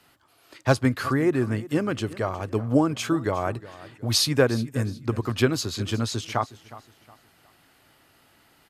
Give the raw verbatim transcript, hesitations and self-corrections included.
has been created in the image of God, the one true God. We see that in, in the book of Genesis, in Genesis chapter